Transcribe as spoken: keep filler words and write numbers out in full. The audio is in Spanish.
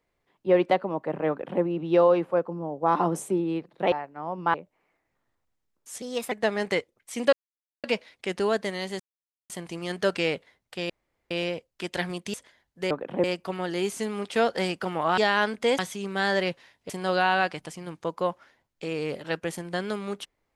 Y ahorita como que re revivió y fue como, guau, sí, reina, ¿no? Ma Sí, exactamente. Siento que que tú vas a tener ese sentimiento que que que que transmitís de, eh, como le dicen mucho, eh, como había antes, así madre siendo Gaga, que está siendo un poco, eh, representando mucho